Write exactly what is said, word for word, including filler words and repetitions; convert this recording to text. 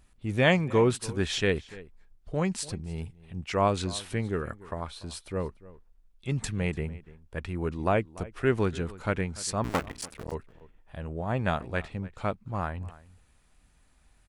He then goes to the sheikh, points to me, and draws his finger across his throat, intimating that he would like the privilege of cutting somebody's throat, and why not let him cut mine?